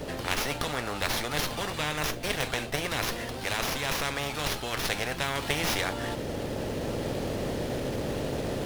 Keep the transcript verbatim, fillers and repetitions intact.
así como inundaciones urbanas y repentinas. Gracias amigos por seguir esta noticia.